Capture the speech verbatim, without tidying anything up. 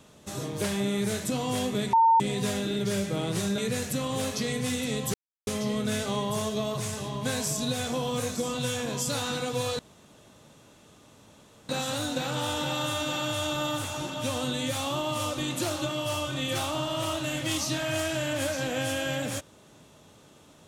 غیر تو به دل ببند، غیر تو کی میتونه آقا مثل هرکل سر بلندم. دنیا بی تو دنیا نمیشه.